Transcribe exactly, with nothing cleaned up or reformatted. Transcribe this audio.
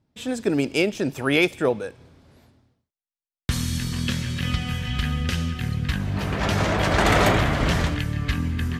Is going to be an inch and three eighths drill bit.